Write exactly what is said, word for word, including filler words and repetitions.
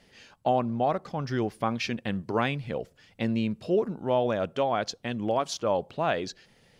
on mitochondrial function and brain health and the important role our diet and lifestyle plays